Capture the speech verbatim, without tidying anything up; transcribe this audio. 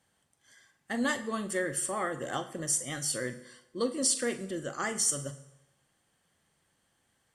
"I'm not going very far," the alchemist answered, looking straight into the eyes of the